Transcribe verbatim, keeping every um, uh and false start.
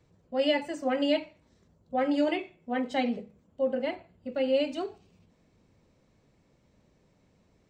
y axis one year, one unit, one child போட்டுருக்கேன். இப்போ ஏஜும்